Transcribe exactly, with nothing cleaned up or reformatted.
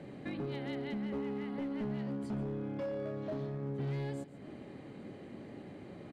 yet.